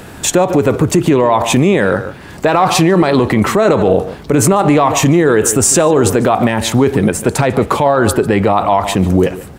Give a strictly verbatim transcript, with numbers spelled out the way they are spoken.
up with a particular auctioneer, that auctioneer might look incredible, but it's not the auctioneer, it's the sellers that got matched with him. It's the type of cars that they got auctioned with.